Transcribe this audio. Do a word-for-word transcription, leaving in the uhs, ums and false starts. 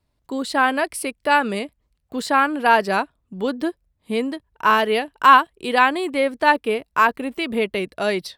कुषाणक सिक्कामे कुषाण राजा, बुद्ध, हिन्द, आर्य आ ईरानी देवता के आकृति भेटैत अछि।